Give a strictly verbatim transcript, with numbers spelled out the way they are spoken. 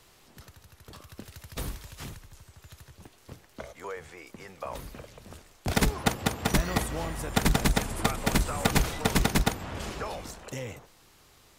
U A V inbound. Nano swarms at the Dogs dead.